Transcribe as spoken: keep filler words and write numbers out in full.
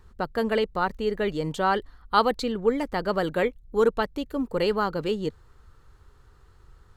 பக்கங்களைப் பார்த்தீர்கள் என்றால், அவற்றில் உள்ள தகவல்கள் ஒரு பத்திக்கும் குறைவாகவே இருக்கும்.